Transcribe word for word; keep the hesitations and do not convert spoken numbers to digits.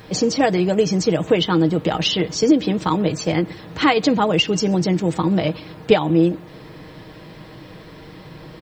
星期二的一个例行记者会上呢，就表示，习近平访美前派政法委书记孟建柱访美，表明